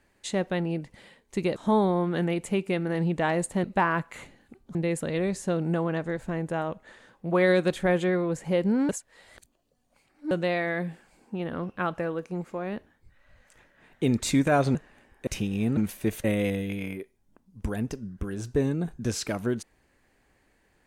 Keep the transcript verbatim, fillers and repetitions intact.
ship. I need to get home. And they take him, and then he dies ten back days later. So no one ever finds out where the treasure was hidden. So they're, you know, out there looking for it. In two thousand eighteen, Brent Brisbane discovered